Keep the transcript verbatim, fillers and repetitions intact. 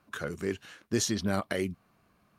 COVID. This is now a